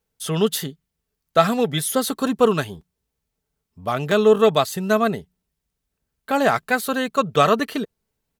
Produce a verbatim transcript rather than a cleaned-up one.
ଶୁଣୁଛି, ତାହା ମୁଁ ବିଶ୍ୱାସ କରିପାରୁ ନାହିଁ! ବାଙ୍ଗାଲୋରର ବାସିନ୍ଦାମାନେ କାଳେ ଆକାଶରେ ଏକ ଦ୍ୱାର ଦେଖିଲେ?